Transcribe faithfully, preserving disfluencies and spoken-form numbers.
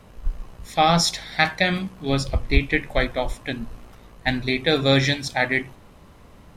FastHackam was updated quite often, and later versions added